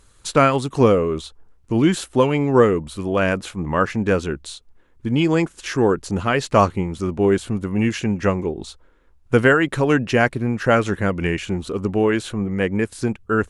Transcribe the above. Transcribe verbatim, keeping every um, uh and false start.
Styles of clothes. The loose flowing robes of the lads from the Martian deserts. The knee-length shorts and high stockings of the boys from the Venusian jungles. The vari-colored jacket and trouser combinations of the boys from the magnificent Earth